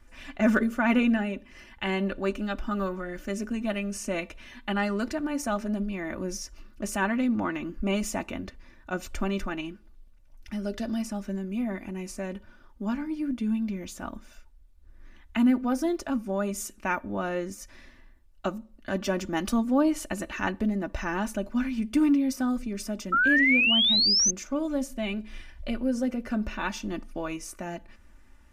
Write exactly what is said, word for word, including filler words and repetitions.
every Friday night and waking up hungover, physically getting sick. And I looked at myself in the mirror. It was a Saturday morning, May second of twenty twenty. I looked at myself in the mirror and I said, what are you doing to yourself? And it wasn't a voice that was a, a judgmental voice as it had been in the past. Like, what are you doing to yourself? You're such an idiot. Why can't you control this thing? It was like a compassionate voice that